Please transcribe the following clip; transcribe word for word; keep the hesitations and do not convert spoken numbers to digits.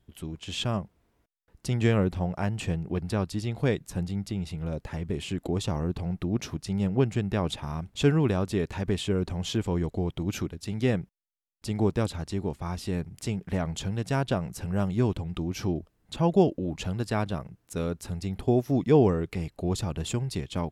足之上。进捐儿童安全文教基金会曾经进行了台北市国小儿童独处经验问卷调查，深入了解台北市儿童是否有过独处的经验。经过调查结果发现，近两成的家长曾让幼童独处，超过五成的家长则曾经托付幼儿给国小的兄姐照